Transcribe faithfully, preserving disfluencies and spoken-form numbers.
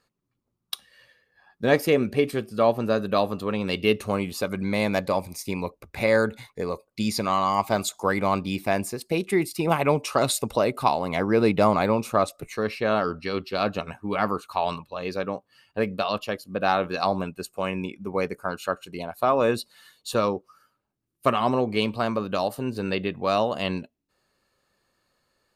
The next game, Patriots, the Dolphins, I had the Dolphins winning, and they did twenty to seven. Man, that Dolphins team looked prepared. They looked decent on offense, great on defense. This Patriots team, I don't trust the play calling. I really don't. I don't trust Patricia or Joe Judge on whoever's calling the plays. I don't. I think Belichick's a bit out of the element at this point in the, the way the current structure of the N F L is. So, phenomenal game plan by the Dolphins, and they did well. And